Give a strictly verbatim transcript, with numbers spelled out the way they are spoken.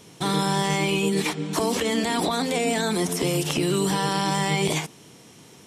Hoping that one day I'ma take you high.